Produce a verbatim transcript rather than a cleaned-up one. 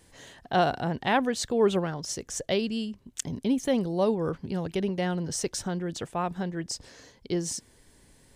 Uh, an average score is around six eighty, and anything lower, you know, getting down in the six hundreds or five hundreds is